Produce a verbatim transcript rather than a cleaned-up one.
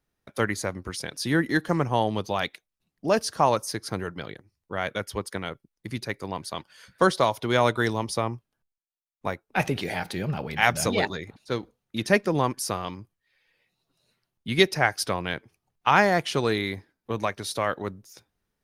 thirty-seven percent. So you're you're coming home with like, let's call it six hundred million, right? That's what's going to, if you take the lump sum. First off, do we all agree lump sum? Like, I think you have to. I'm not waiting. Absolutely. Yeah. So you take the lump sum, you get taxed on it. I actually would like to start with